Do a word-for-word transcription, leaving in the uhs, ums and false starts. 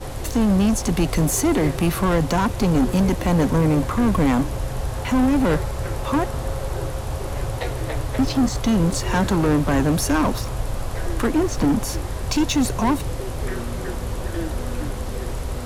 needs to be considered before adopting an independent learning program. However, part teaching students how to learn by themselves. For instance, teachers often